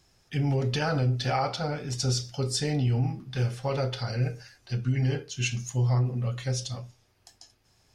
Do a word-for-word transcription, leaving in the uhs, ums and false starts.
Im modernen Theater ist das Proszenium der Vorderteil der Bühne zwischen Vorhang und Orchester.